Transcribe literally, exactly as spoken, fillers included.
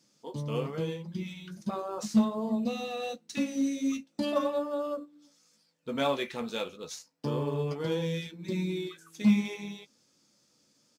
Do, ré, mi, fa, sol, la, ti, fa. The melody comes out of this. Do, re, mi, fi.